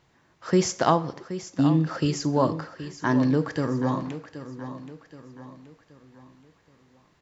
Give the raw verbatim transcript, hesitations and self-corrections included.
He stopped in his work and looked around.